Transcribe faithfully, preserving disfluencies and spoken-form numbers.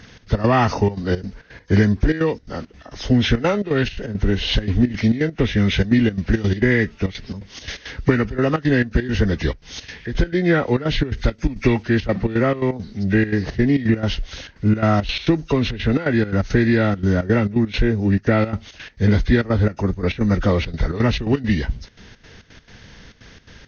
trabajo. Eh, el empleo funcionando es entre seis mil quinientos y once mil empleos directos, ¿no? Bueno, pero la máquina de impedir se metió. Está en línea Horacio Estatuto, que es apoderado de Geniglas, la subconcesionaria de la Feria de la Gran Dulce, ubicada en las tierras de la Corporación Mercado Central. Horacio, buen día.